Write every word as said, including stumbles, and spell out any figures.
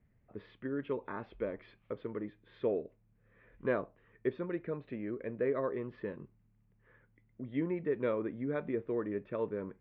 the spiritual aspects of somebody's soul. Now, if somebody comes to you and they are in sin, you need to know that you have the authority to tell them,